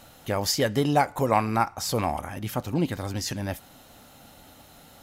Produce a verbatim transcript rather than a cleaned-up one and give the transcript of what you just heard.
ossia della colonna sonora. È di fatto l'unica trasmissione N F